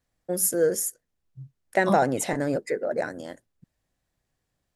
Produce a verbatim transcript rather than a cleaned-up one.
公司担保哦，你才能有这个两年。